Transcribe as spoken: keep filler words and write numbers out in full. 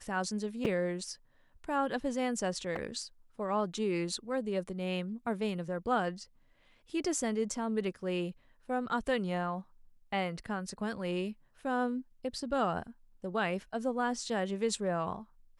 thousands of years, proud of his ancestors, for all Jews worthy of the name are vain of their blood, he descended Talmudically from Othniel, and consequently from Ipsaboa, the wife of the last judge of Israel.